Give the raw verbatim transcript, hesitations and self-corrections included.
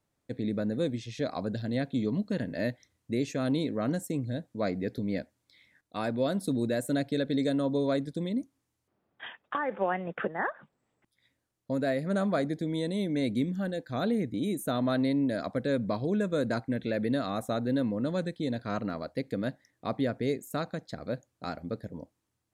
පිළිබඳව විශේෂ අවධානයක් යොමු කරන දේශානි රණසිංහ වෛද්‍යතුමිය. ආයුබෝවන් සුබෝදෑසනක් කියලා පිළිගන්න ඔබ වෛද්‍යතුමියනි. ආයුබෝවන් නිපුණ. හොඳයි එහෙනම් වෛද්‍යතුමියනි මේ ගිම්හන කාලයේදී සාමාන්‍යයෙන් අපට බහුලව දක්නට ලැබෙන ආසාදන මොනවද කියන කාරණාවත් එක්කම අපි අපේ සාකච්ඡාව ආරම්භ කරමු.